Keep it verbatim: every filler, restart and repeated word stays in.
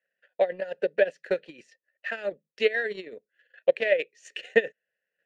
are not the best cookies. How dare you? Okay,